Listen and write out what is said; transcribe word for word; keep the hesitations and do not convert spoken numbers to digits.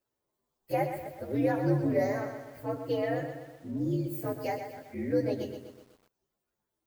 quatre rue Arnaud Moulin, trente et un mille cent quatre Launaguet.